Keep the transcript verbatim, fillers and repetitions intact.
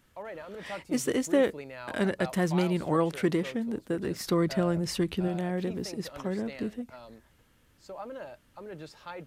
Is, is there a, a Tasmanian oral tradition that, that the storytelling, the circular narrative is, is part of, do you think? Um, so I'm going to I'm going to just hide